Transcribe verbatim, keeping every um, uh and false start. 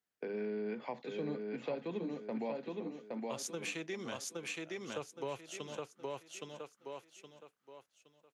Ee, hafta sonu ee, müsait olur mu? Sen bu hafta olur mu? Sen bu Aslında bir şey diyeyim mi? Aslında bir şey diyeyim mi? Bu hafta sonu bu hafta sonu bu hafta sonu bu hafta sonu